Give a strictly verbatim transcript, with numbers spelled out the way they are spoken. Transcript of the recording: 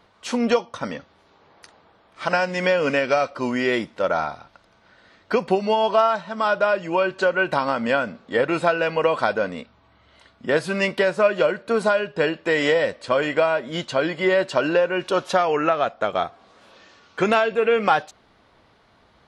충족하며 하나님의 은혜가 그 위에 있더라. 그 부모가 해마다 유월절을 당하면 예루살렘으로 가더니 예수님께서 열두 살 될 때에 저희가 이 절기의 전례를 쫓아 올라갔다가 그날들을 마치